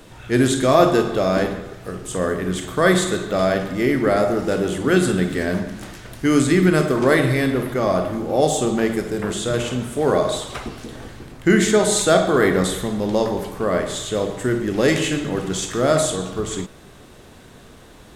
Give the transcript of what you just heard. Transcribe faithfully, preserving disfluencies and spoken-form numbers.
It is God that died, or sorry, it is Christ that died, yea, rather, that is risen again, who is even at the right hand of God, who also maketh intercession for us. Who shall separate us from the love of Christ? Shall tribulation or distress or persecution